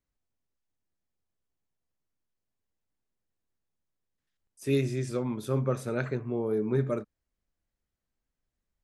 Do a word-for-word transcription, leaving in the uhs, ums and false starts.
Sí, sí, son, son personajes muy, muy particulares.